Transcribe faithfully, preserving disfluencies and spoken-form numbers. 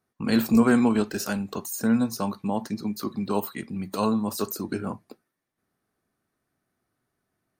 Am elften November wird es einen traditionellen Sankt Martins-Umzug im Dorf geben, mit allem, was dazugehört.